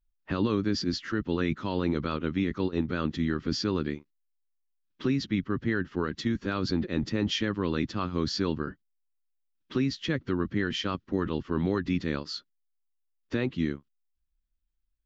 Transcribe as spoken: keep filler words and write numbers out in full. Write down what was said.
Hello, this is triple A calling about a vehicle inbound to your facility. Please be prepared for a two thousand ten Chevrolet Tahoe Silver. Please check the repair shop portal for more details. Thank you.